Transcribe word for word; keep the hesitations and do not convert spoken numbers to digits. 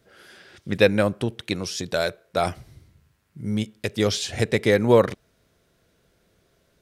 miten ne on tutkinut sitä, että, että jos he tekevät nuor